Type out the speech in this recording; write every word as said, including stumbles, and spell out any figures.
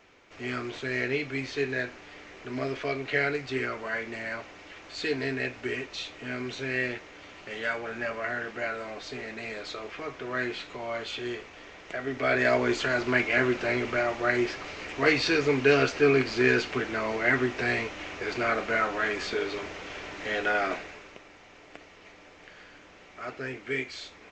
You know what I'm saying? He be sitting at the motherfucking county jail right now, sitting in that bitch, you know what I'm saying? And y'all would have never heard about it on C N N. So fuck the race card shit. Everybody always tries to make everything about race. Racism does still exist, but no, everything is not about racism. And uh, I think Vic's